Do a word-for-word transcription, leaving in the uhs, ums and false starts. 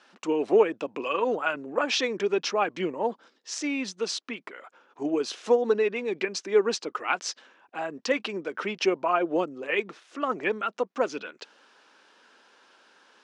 To avoid the blow, and rushing to the tribunal, seized the speaker, who was fulminating against the aristocrats, and taking the creature by one leg, flung him at the president.